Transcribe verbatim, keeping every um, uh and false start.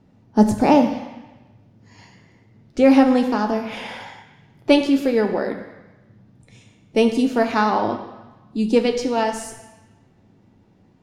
Let's pray. Dear Heavenly Father, thank you for your word. Thank you for how you give it to us